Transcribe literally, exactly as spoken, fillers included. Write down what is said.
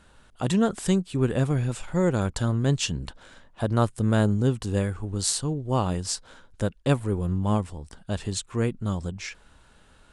I do not think you would ever have heard our town mentioned, had not the man lived there who was so wise that everyone marveled at his great knowledge.